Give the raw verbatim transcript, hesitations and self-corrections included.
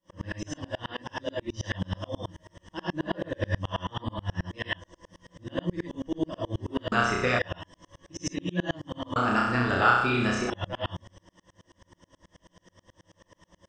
Mengenai keadaan lagi saya naon. Ada dari anaknya. Lebih umum keunggulan na si Tera. Isinilang mga anak niyang lalaki na si Abraham.